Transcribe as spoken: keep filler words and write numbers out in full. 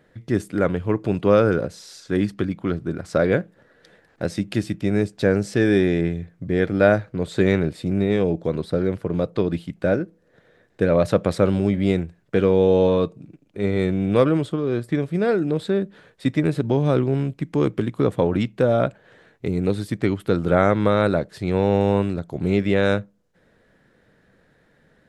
que es la mejor puntuada de las seis películas de la saga. Así que si tienes chance de verla, no sé, en el cine o cuando salga en formato digital, te la vas a pasar muy bien. Pero eh, no hablemos solo de Destino Final, no sé si tienes vos algún tipo de película favorita, eh, no sé si te gusta el drama, la acción, la comedia.